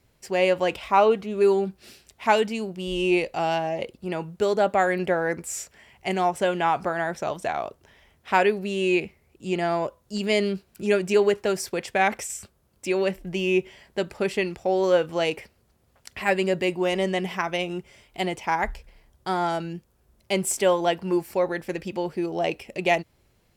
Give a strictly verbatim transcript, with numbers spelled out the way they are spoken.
way of like, how do how do we uh you know build up our endurance and also not burn ourselves out? How do we you know even you know deal with those switchbacks, deal with the the push and pull of like having a big win and then having an attack, um and still like move forward for the people who, like, again,